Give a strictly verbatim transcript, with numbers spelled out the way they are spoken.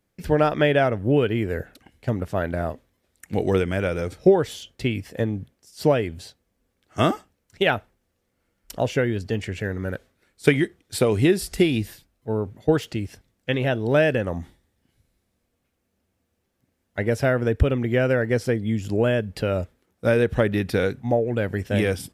Teeth were not made out of wood either, come to find out. What were they made out of? Horse teeth and slaves. Huh? Yeah. I'll show you his dentures here in a minute. So you're so his teeth were horse teeth, and he had lead in them. I guess however they put them together, I guess they used lead to... They probably did to... mold everything. Yes,